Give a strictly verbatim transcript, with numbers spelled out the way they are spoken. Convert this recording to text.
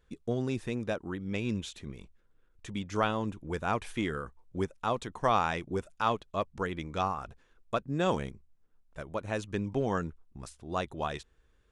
the only thing that remains to me, to be drowned without fear, without a cry, without upbraiding God, but knowing that what has been born must likewise